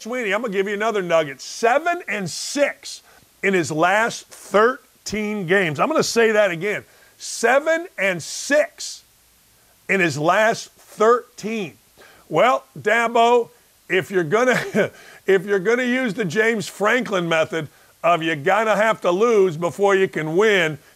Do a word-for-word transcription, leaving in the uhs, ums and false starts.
Sweeney, I'm going to give you another nugget. Seven and six in his last thirteen games. I'm going to say that again. Seven and six in his last thirteen. Well, Dabo, if you're going to if you're going to use the James Franklin method of you got to have to lose before you can win,